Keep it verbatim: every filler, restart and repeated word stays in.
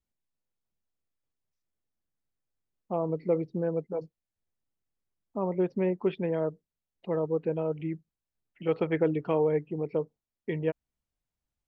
हाँ मतलब इसमें मतलब हाँ मतलब इसमें कुछ नहीं यार, थोड़ा बहुत है ना डीप फिलोसॉफिकल लिखा हुआ है कि मतलब इंडिया